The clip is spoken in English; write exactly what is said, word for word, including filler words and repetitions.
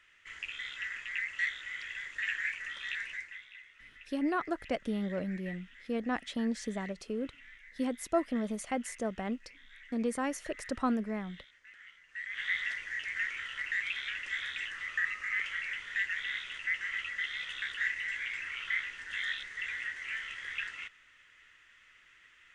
He had not looked at the Anglo-Indian. He had not changed his attitude. He had spoken with his head still bent, and his eyes fixed upon the ground.